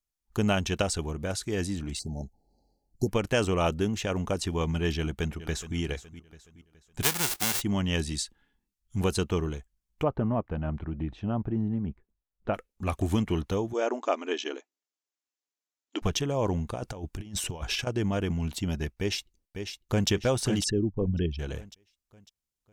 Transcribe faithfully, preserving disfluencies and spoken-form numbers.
Când a încetat să vorbească, i-a zis lui Simon: depărtează-o la adânc și aruncați-vă mrejele pentru pescuire. Drept răspuns, Simon i-a zis: învățătorule, toată noaptea ne-am trudit și n-am prins nimic, dar la cuvântul tău voi arunca mrejele. După ce le-au aruncat, au prins o așa de mare mulțime de pești, pești că începeau să li se rupă mrejele.